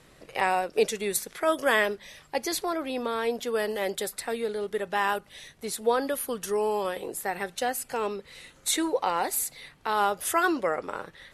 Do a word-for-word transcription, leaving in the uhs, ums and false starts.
uh, introduce the program, I just want to remind you and, and just tell you a little bit about these wonderful drawings that have just come to us uh, from Burma.